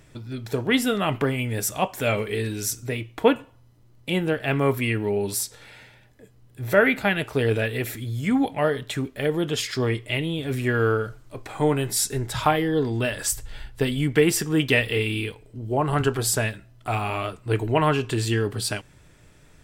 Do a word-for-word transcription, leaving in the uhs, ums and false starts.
The, the reason I'm bringing this up, though, is they put in their M O V rules very kind of clear that if you are to ever destroy any of your opponent's entire list, that you basically get a one hundred percent, uh, like one hundred to zero percent.